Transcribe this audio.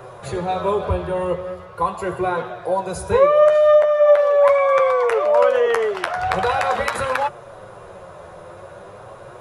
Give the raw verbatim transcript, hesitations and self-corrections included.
You have opened your country flag on the stage.